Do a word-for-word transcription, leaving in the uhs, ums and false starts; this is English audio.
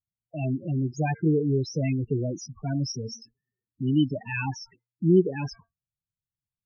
and, and exactly what you were saying with the white supremacist, you need to ask, you need to ask